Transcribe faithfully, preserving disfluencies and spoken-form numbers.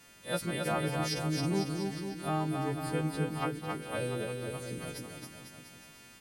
Erstmal egal, wir haben genug, ähm, wir könnten aktuell